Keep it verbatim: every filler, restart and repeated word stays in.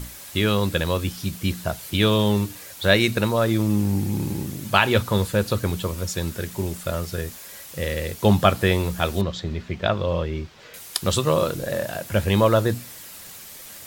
tenemos digitización, o sea, ahí tenemos ahí un, varios conceptos que muchas veces se entrecruzan, se eh, comparten algunos significados y nosotros eh, preferimos hablar de